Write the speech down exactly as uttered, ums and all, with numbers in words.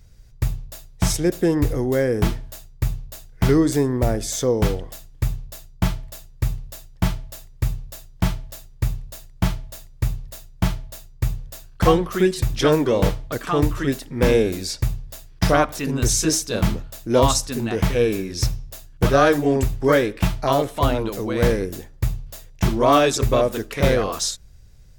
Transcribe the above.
Slipping away, losing my soul. Concrete jungle, a concrete maze, trapped in the system, lost in the haze. But I won't break, I'll find a way to rise above the chaos.